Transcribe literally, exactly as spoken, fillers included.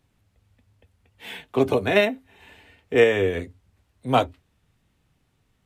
ことね。えー、まあ、